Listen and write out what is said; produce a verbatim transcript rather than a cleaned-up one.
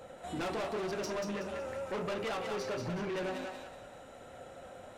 ना तो आपको रोजे का सवाब मिलेगा और बल्कि आपको इसका गुनाह मिलेगा।